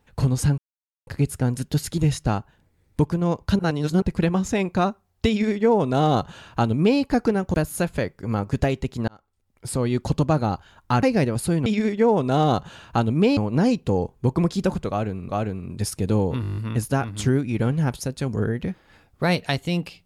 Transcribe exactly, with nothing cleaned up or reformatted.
このさんかげつかんずっと好きでした。僕のカナダになってくれませんかっていうような、あの、明確な、specific、まあ、具体的な、そういう言葉がある。海外ではそういうの言うような、あの、名のないと、僕も聞いたことがある、があるんですけど、mm-hmm. Is that true? You don't have such a word? Right. I think